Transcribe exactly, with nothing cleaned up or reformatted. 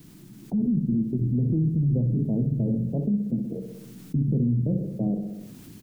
Currently, its location is occupied by a shopping center featuring bus stops,